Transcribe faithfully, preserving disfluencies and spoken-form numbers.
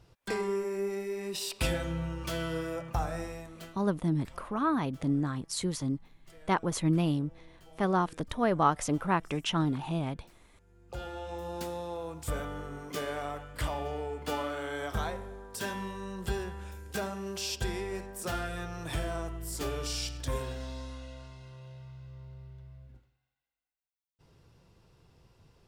All of them had cried the night Susan, that was her name, fell off the toy box and cracked her china head.